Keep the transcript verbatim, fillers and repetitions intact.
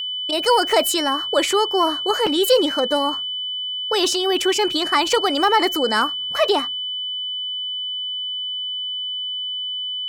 别跟我客气了，我说过我很理解你河东，我也是因为出身贫寒受过你妈妈的阻挠。快点！